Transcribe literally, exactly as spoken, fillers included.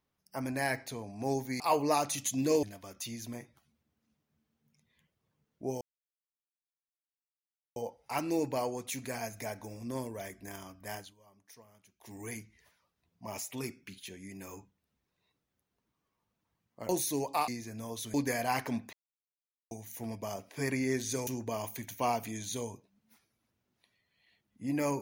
I'm an actor, movie. I would like you to know about Tizme. Well, well, I know about what you guys got going on right now. That's why I'm trying to create my sleep picture, you know. Also, I and also know that I can play from about thirty years old to about fifty-five years old. You know,